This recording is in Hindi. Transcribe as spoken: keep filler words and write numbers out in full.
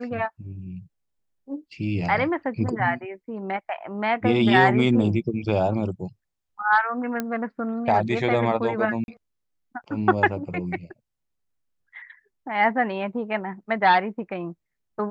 गया। छी अरे यार। मैं सच में जा रही थी, मैं मैं ये कहीं ये जा रही उम्मीद नहीं थी। थी तुमसे यार मेरे को। मारूंगी मैं, मैंने सुननी होती है शादीशुदा पहले मर्दों पूरी को बात। तुम तुम वैसा करोगी यार। ऐसा नहीं है, ठीक है ना, मैं जा रही थी कहीं तो